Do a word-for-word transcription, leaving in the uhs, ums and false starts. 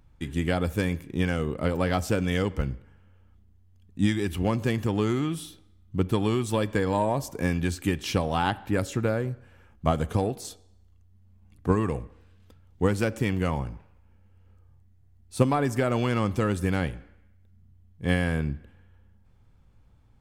You got to think, you know, like I said in the open, you it's one thing to lose, but to lose like they lost and just get shellacked yesterday by the Colts, brutal. Where's that team going? Somebody's got to win on Thursday night. And